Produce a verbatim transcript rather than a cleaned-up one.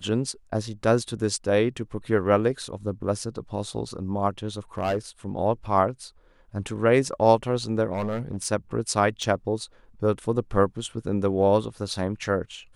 as he does to this day, to procure relics of the blessed apostles and martyrs of Christ from all parts, and to raise altars in their honor in separate side chapels built for the purpose within the walls of the same church.